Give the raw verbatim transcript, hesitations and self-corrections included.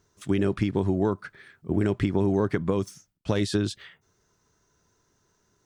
We know people who work, we know people who work at both places.